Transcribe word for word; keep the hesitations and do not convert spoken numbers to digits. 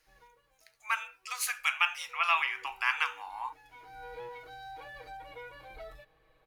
มันรู้สึกเหมือนมันเห็นว่าเราอยู่ตรงนั้นน่ะหมอ